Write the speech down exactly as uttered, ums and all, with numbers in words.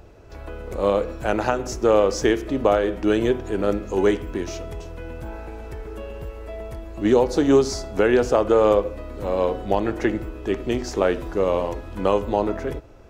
uh, enhance the safety by doing it in an awake patient. We also use various other uh, monitoring techniques like uh, nerve monitoring.